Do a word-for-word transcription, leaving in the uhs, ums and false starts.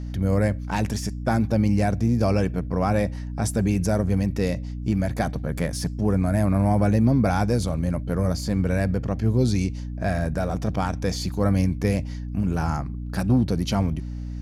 ultime ore altri settanta miliardi di dollari per provare a stabilizzare ovviamente il mercato, perché seppure non è una nuova Lehman Brothers, o almeno per ora sembrerebbe proprio così, eh, dall'altra parte sicuramente la caduta diciamo di